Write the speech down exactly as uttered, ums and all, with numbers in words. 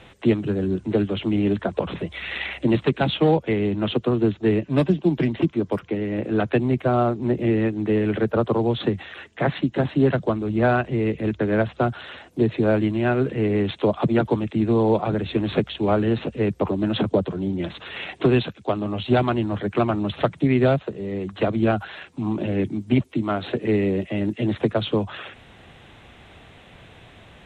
septiembre del, del dos mil catorce. En este caso, eh, nosotros desde, no desde un principio, porque la técnica eh, del retrato robot se, casi casi era cuando ya eh, el pederasta de Ciudad Lineal eh, esto había cometido agresiones sexuales eh, por lo menos a cuatro niñas. Entonces, cuando nos llaman y nos reclaman nuestra actividad, eh, ya había eh, víctimas, eh, en, en este caso